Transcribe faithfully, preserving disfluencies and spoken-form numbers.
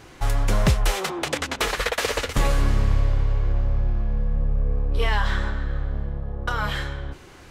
Yeah. Uh.